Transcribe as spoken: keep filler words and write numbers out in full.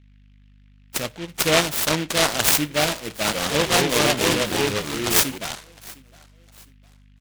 Txakurtza zaunka hasi da eta frogan gora behera hasita.